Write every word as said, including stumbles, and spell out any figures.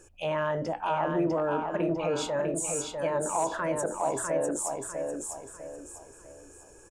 And, uh, and we were uh, putting patients, patients in all kinds of places. All kinds of places.